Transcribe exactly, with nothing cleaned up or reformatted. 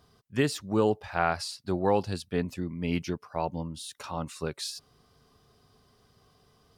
This will pass. The world has been through major problems, conflicts.